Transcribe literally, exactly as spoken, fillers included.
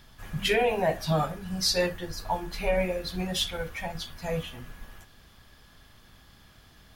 During that time, he served as Ontario's Minister of Transportation.